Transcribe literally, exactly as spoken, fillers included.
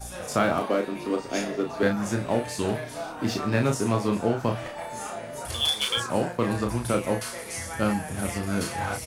Zeitarbeit und sowas eingesetzt werden, die sind auch so. Ich nenne das immer so ein Over... auch, weil unser Hund halt auch ähm, ja, so eine... Ja,